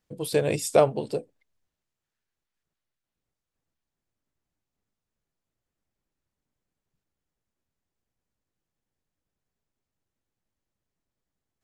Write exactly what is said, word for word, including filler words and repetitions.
bu sene İstanbul'da.